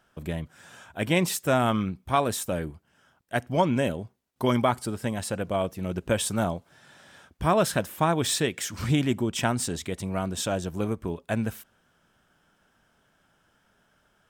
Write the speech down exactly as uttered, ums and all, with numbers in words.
game. Against um, Palace, though, at one nil, going back to the thing I said about, you know, the personnel, Palace had five or six really good chances getting around the size of Liverpool, and the